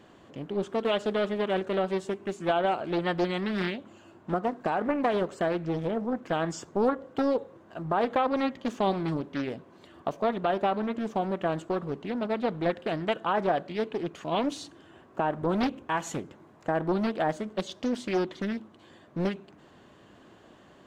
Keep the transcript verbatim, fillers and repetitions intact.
क्योंकि उसका तो एसिडोसिस और अल्कलोसिस से कुछ ज़्यादा लेना देना नहीं है। मगर कार्बन डाइऑक्साइड जो है वो ट्रांसपोर्ट तो बाइकार्बोनेट की फॉर्म में होती है, ऑफ कोर्स बाइकार्बोनेट की फॉर्म में ट्रांसपोर्ट होती है, मगर जब ब्लड के अंदर आ जाती है तो it forms carbonic acid. Carbonic acid H two C O three में